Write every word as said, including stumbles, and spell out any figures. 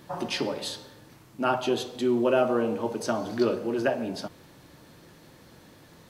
the choice, not just do whatever and hope it sounds good. What does that mean?